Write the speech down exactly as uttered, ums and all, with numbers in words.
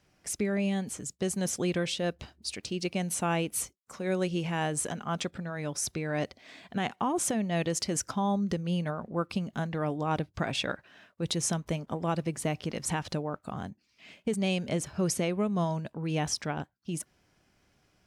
experience, his business leadership, strategic insights. Clearly, he has an entrepreneurial spirit. And I also noticed his calm demeanor working under a lot of pressure, which is something a lot of executives have to work on. His name is Jose Ramon Riestra. He's